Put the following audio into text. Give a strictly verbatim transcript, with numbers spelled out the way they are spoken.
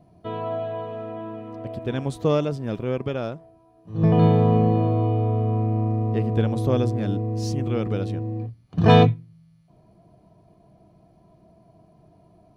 Aquí tenemos toda la señal reverberada. Y aquí tenemos toda la señal sin reverberación.